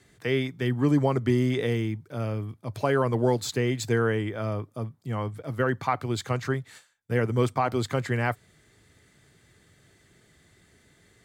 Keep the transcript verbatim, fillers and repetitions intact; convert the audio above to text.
They they really want to be a a, a player on the world stage. They're a, a, a you know a, a very populous country. They are the most populous country in Africa.